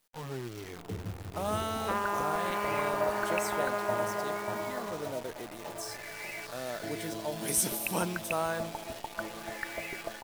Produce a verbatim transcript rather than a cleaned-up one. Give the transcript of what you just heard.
Who are you? Um, I am just fantastic. I'm here with another idiots, uh, which is always a fun time.